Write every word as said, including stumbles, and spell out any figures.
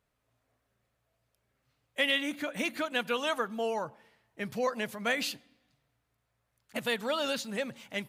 And yet he, could, he couldn't have delivered more important information. If they'd really listened to him and